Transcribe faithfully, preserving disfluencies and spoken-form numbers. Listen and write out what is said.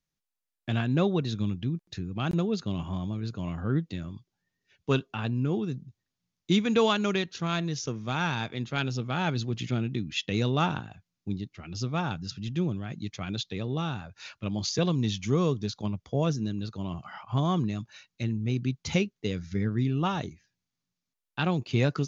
And I know what it's going to do to them. I know it's going to harm them. It's going to hurt them. But I know that even though I know they're trying to survive, and trying to survive is what you're trying to do. Stay alive when you're trying to survive. That's what you're doing, right? You're trying to stay alive. But I'm going to sell them this drug that's going to poison them, that's going to harm them, and maybe take their very life. I don't care, because